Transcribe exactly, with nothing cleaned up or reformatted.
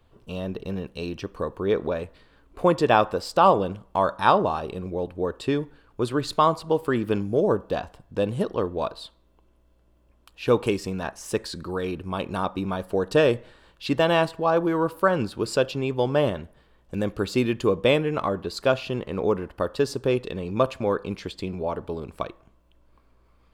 and in an age-appropriate way, pointed out that Stalin, our ally in World War Two, was responsible for even more death than Hitler was. Showcasing that sixth grade might not be my forte, she then asked why we were friends with such an evil man, and then proceeded to abandon our discussion in order to participate in a much more interesting water balloon fight.